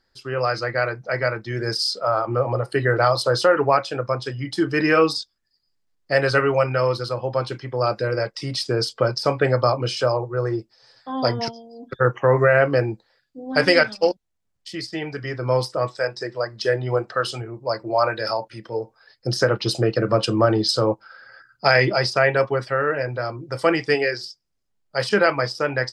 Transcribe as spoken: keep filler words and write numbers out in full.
realized I gotta, I gotta do this. Uh, I'm, I'm gonna figure it out. So I started watching a bunch of YouTube videos. And as everyone knows, there's a whole bunch of people out there that teach this, but something about Michelle really oh. like her program. And wow. I think I told she seemed to be the most authentic, like genuine person who like wanted to help people instead of just making a bunch of money. So I, I signed up with her. And um, the funny thing is I should have my son next